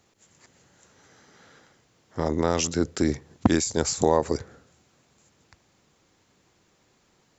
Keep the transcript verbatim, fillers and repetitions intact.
однажды ты песня славы